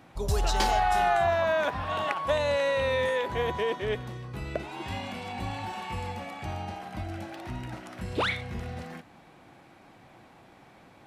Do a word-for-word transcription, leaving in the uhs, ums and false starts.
Go with your head down. Hey!